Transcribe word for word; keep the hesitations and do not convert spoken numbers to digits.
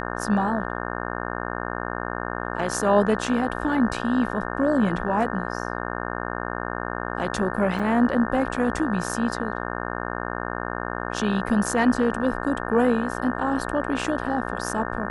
smiled. I saw that she had fine teeth of brilliant whiteness. I took her hand and begged her to be seated. She consented with good grace and asked what we should have for supper.